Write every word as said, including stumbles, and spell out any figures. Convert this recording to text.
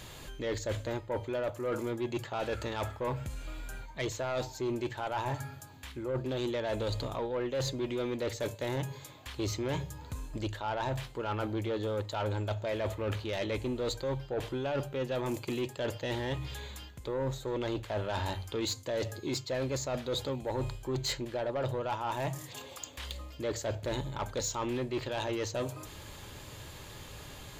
देख सकते हैं पॉपुलर अपलोड में भी दिखा देते हैं आपको, ऐसा सीन दिखा रहा है, लोड नहीं ले रहा है दोस्तों। अब ओल्डेस्ट वीडियो में देख सकते हैं कि इसमें दिखा रहा है पुराना वीडियो जो चार घंटा पहले अपलोड किया है, लेकिन दोस्तों पॉपुलर पे जब हम क्लिक करते हैं तो शो नहीं कर रहा है। तो इस इस चैनल के साथ दोस्तों बहुत कुछ गड़बड़ हो रहा है। देख सकते हैं आपके सामने दिख रहा है ये सब।